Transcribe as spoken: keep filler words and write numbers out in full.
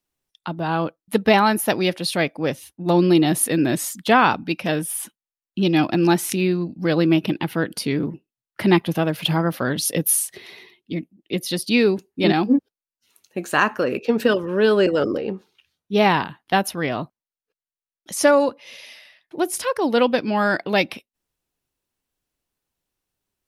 about the balance that we have to strike with loneliness in this job, because, you know, unless you really make an effort to connect with other photographers, it's you're it's just you, you know. Mm-hmm. Exactly. It can feel really lonely. Yeah, that's real. So let's talk a little bit more, like,